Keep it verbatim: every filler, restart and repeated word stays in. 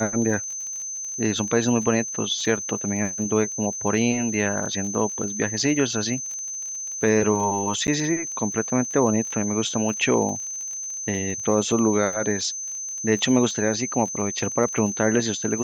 Tailandia. Eh, son países muy bonitos, cierto. También anduve como por India haciendo pues viajecillos así. Pero sí, sí, sí, completamente bonito. A mí me gusta mucho eh, todos esos lugares. De hecho, me gustaría así como aprovechar para preguntarle si a usted le